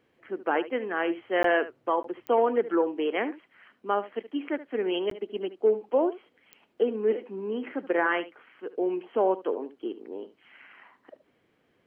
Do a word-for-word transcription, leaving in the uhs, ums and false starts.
vir buitenhuise wel bestaande blombeddings, maar verkieslik vermeng dit bietjie met kompos en moet nie gebruik om saad te ontkiem nie.